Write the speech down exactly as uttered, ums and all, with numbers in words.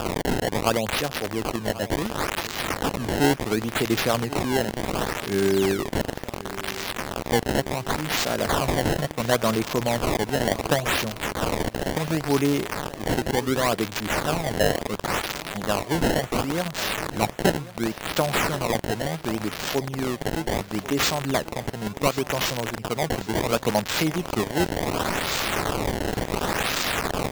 ralentir pour bloquer une attaque. Il faut, pour éviter les fermetures, euh, être attentif à la sensation qu'on a dans les commandes, c'est-à-dire la tension. Quand vous volez ce turbulent avec du frein, on va, on va ressentir la perte de tension dans la commande, et le premier truc, c'est de descendre la, quand on a une perte de tension dans une commande, c'est de descendre la commande très vite, que vous